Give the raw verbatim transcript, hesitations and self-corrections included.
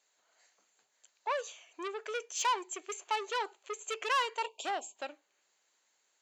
ой не выключайте пусть поет пусть играет оркестр